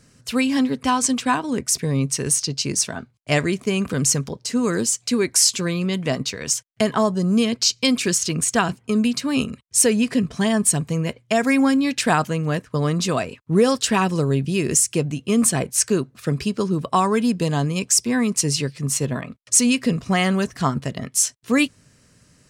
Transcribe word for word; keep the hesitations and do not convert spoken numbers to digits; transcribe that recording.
three hundred thousand travel experiences to choose from. Everything from simple tours to extreme adventures and all the niche, interesting stuff in between. So you can plan something that everyone you're traveling with will enjoy. Real traveler reviews give the inside scoop from people who've already been on the experiences you're considering. So you can plan with confidence. Free